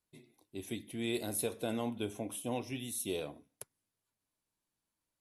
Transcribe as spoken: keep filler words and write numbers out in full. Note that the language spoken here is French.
effectuer un certain nombre de fonctions judiciaires.